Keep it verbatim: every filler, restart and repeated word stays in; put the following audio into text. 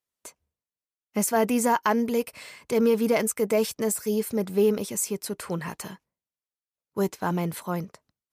Es war dieser Anblick, der mir wieder ins Gedächtnis rief, mit wem ich es hier zu tun hatte. Whit war mein Freund.